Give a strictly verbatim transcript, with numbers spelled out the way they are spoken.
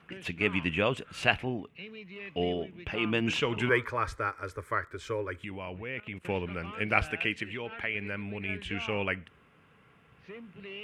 to give you the jobs, settle all payments. So do they class that as the fact that sort of like you are working for them then? And that's the case if you're paying them money to sort of like